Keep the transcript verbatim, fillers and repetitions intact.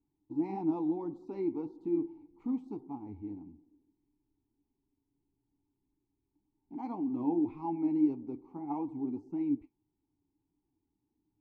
Hosanna, Lord, save us, to crucify him. And I don't know how many of the crowds were the same people